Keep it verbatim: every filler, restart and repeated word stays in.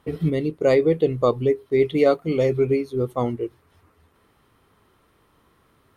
Many private and public patriarchal libraries were founded.